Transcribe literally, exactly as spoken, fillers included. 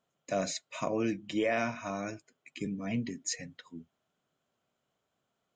Das Paul-Gerhardt-Gemeindezentrum.